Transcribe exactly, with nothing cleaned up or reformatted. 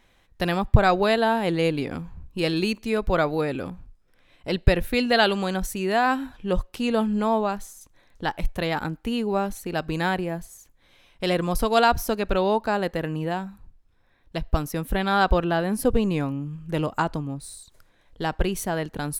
Tenemos por abuela el helio y el litio por abuelo. El perfil de la luminosidad, los kilos novas, las estrellas antiguas y las binarias. El hermoso colapso que provoca la eternidad. La expansión frenada por la densa opinión de los átomos. La prisa del transporte.